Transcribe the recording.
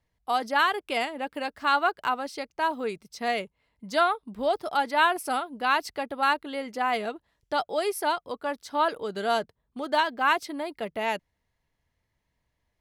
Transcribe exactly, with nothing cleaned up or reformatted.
औजारकेँ रखरखावक आवश्यकता होइत छै, जँ भोथ औजारसँ गाछ कटबाक लेल जायब तँ ओहिसँ ओकर छल ओदरत मुदा गाछ नहि कटैत।